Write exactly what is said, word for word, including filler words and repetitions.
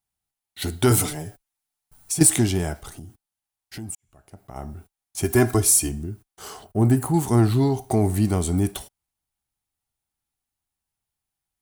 Je devrais. C'est ce que j'ai appris. Je ne suis pas capable. C'est impossible. On découvre un jour qu'on vit dans un étroit